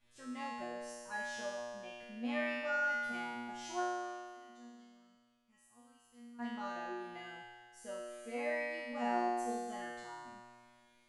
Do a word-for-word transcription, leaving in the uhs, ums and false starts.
So no ghosts. I shall make merry while I can. A short, jolly one has always been my motto, you know. So fare ye well till dinner time.